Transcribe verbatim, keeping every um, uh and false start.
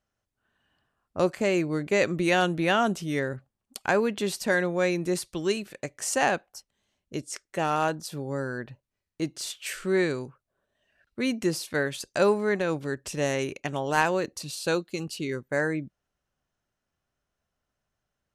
Okay, we're getting beyond beyond here. I would just turn away in disbelief, except it's God's word. It's true. Read this verse over and over today and allow it to soak into your very